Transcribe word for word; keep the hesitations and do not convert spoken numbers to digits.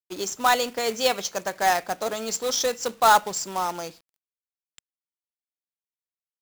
Есть маленькая девочка такая, которая не слушается папу с мамой.